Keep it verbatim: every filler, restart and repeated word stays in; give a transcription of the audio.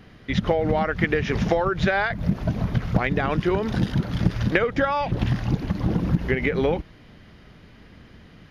These cold water conditions. Forward, Zach. Wind down to them. Neutral. You're going to get a little